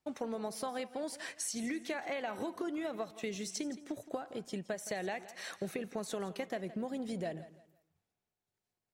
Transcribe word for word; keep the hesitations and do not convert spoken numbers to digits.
Pour le moment sans réponse. Si Lucas L a reconnu avoir tué Justine, pourquoi est-il passé à l'acte? On fait le point sur l'enquête avec Maureen Vidal.